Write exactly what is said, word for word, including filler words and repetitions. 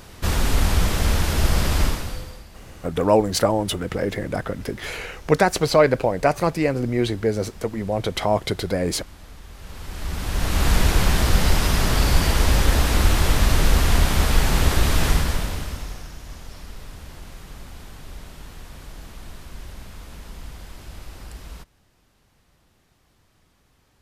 The Rolling Stones when they played here and that kind of thing. But that's beside the point. That's not the end of the music business that we want to talk to today. So